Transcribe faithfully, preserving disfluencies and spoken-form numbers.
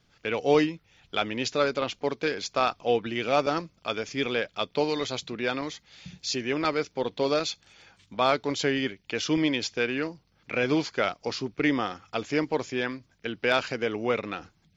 Pero hoy la ministra de Transporte está obligada a decirle a todos los asturianos si de una vez por todas va a conseguir que su ministerio reduzca o suprima al cien por cien el peaje del Huerna.